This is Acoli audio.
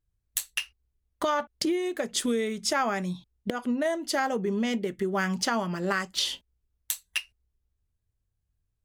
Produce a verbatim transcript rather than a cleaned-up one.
Kot tye ka cwer i cawani dok nen calo obimede pi wang cawa malac.